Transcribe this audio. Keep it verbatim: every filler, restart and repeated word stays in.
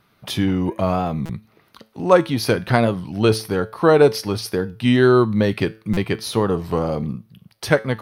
to, um, like you said, kind of list their credits, list their gear, make it make it sort of um, technical